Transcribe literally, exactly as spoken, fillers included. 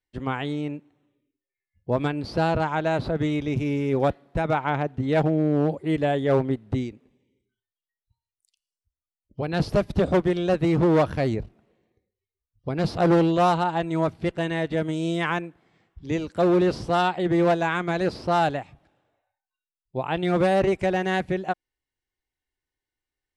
أجمعين ومن سار على سبيله واتبع هديه إلى يوم الدين. ونستفتح بالذي هو خير، ونسأل الله أن يوفقنا جميعا للقول الصائب والعمل الصالح، وأن يبارك لنا في الأخير